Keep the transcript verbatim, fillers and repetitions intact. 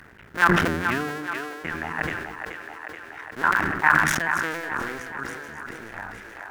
Now, can you imagine not accessing the resources that you have